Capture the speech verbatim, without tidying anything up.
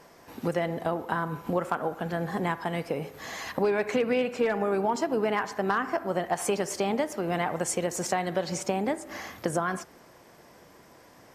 within uh, um, Waterfront Auckland and now Panuku. We were clear, really clear on where we wanted. We went out to the market with a, a set of standards. We went out with a set of sustainability standards, designs.